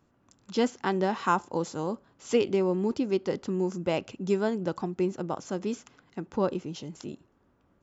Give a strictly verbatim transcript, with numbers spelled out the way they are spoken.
Just under half also said they were motivated to move back given the complaints about service and poor efficiency